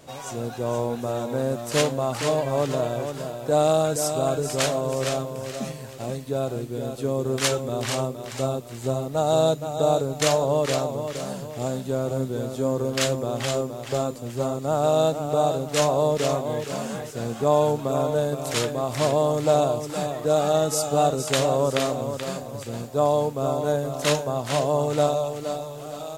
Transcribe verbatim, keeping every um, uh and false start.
ز دامن تو محالت دست بردارم، اگر به جرم محبت زند بردارم، اگر به جرم محبت زند بردارم. ز دامن تو محالت دست بردارم، ز دامن تو محالت